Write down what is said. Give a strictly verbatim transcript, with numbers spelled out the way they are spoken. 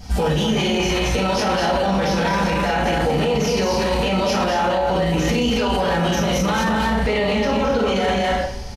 Con líderes, hemos hablado con personas afectadas del comercio, hemos hablado con el distrito, con la misma ESMAD, pero en esta oportunidad